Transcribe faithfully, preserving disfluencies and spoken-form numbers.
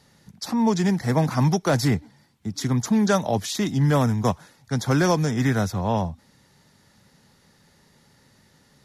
참모진인 대검 간부까지 지금 총장 없이 임명하는 거, 이건 전례가 없는 일이라서